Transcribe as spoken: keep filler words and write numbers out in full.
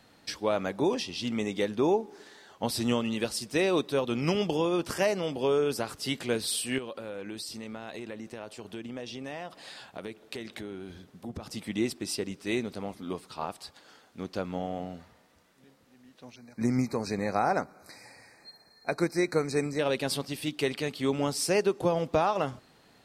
Je vois à ma gauche Gilles Menegaldo, enseignant en université, auteur de nombreux, très nombreux articles sur euh, le cinéma et la littérature de l'imaginaire, avec quelques goûts particuliers, spécialités, notamment Lovecraft, notamment les mythes en général. Les mythes en général. À côté, comme j'aime dire avec un scientifique, quelqu'un qui au moins sait de quoi on parle.